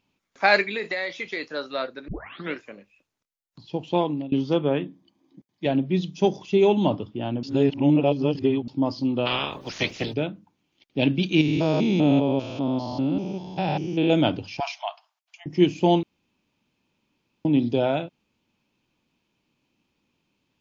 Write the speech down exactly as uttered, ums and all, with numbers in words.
fərqli, dəyişik etirazlardır. Ne düşünürsünüz? Çok sağ olun Ali Rıza Bey. Yani biz çok şey olmadık. Yani biz de biraz da şey okumasında o şekilde. Yani bir bilemedik, şaşmadık. Çünkü son on ildə